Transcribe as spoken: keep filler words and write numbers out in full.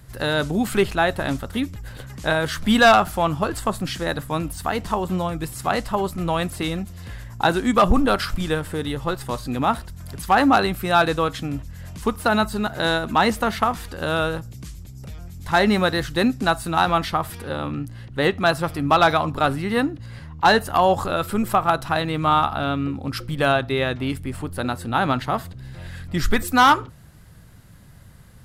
äh, beruflich Leiter im Vertrieb, äh, Spieler von Holzpfostenschwerte von zweitausendneun bis zweitausendneunzehn, also über hundert Spiele für die Holzpfosten gemacht, zweimal im Finale der deutschen Futsal-Meisterschaft, äh, Teilnehmer der Studentennationalmannschaft, ähm, Weltmeisterschaft in Malaga und Brasilien, als auch äh, fünffacher Teilnehmer ähm, und Spieler der D F B-Futsal-Nationalmannschaft. Die Spitznamen: